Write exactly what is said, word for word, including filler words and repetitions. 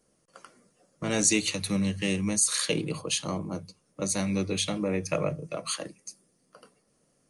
من از یک کتونی قرمز خیلی خوشم آمد و زن داداشم برای تولدم خرید.